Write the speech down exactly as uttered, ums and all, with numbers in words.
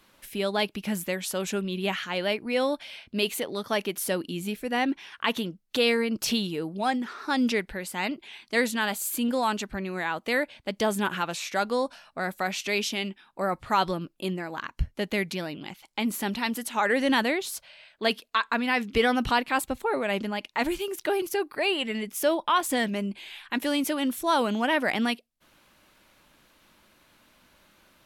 feel like because their social media highlight reel makes it look like it's so easy for them, I can guarantee you one hundred percent there's not a single entrepreneur out there that does not have a struggle or a frustration or a problem in their lap that they're dealing with. And sometimes it's harder than others. Like, I, I mean, I've been on the podcast before when I've been like, everything's going so great and it's so awesome and I'm feeling so in flow and whatever. And like,